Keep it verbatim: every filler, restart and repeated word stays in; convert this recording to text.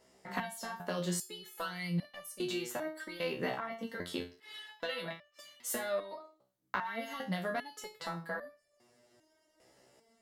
kind of stuff. They'll just be fun S V Gs that I create that I think are cute. But anyway, so I had never been a TikToker.